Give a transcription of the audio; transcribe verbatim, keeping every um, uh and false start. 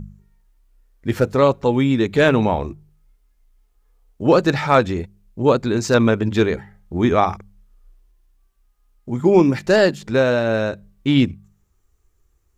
لفترات طويلة كانوا معهم، وقت الحاجة وقت الإنسان ما بنجرح ويقع ويكون محتاج لإيد